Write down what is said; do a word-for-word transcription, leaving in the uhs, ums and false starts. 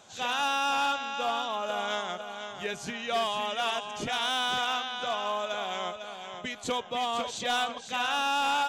شم دارم یه زیارت کم دارم بی تو باشم غم